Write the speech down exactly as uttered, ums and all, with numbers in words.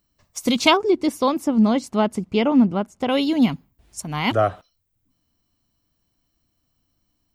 Встречал ли ты солнце в ночь с двадцать первого на двадцать второе июня? Саная? Да.